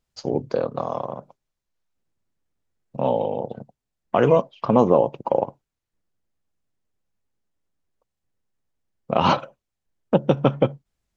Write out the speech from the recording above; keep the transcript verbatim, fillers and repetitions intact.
そうだよな。ああ。あれは金沢とかは？あ